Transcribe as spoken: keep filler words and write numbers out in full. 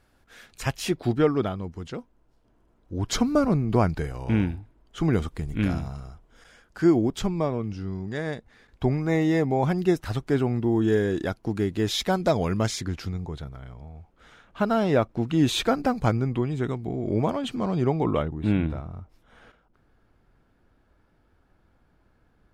자치 구별로 나눠보죠. 오천만 원도 안 돼요. 음. 스물여섯 개니까. 음. 그 오천만 원 중에 동네에 뭐 한 개, 다섯 개 정도의 약국에게 시간당 얼마씩을 주는 거잖아요. 하나의 약국이 시간당 받는 돈이 제가 뭐 오만 원, 십만 원 이런 걸로 알고 있습니다. 음.